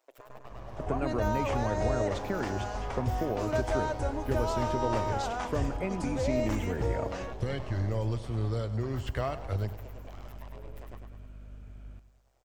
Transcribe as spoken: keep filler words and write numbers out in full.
The number of nationwide wireless carriers from four to three. You're listening to the latest from N B C News Radio. Thank you. You know, listen to that news, Scott. I think